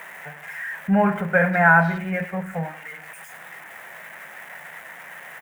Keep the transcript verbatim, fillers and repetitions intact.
molto permeabili e profondi.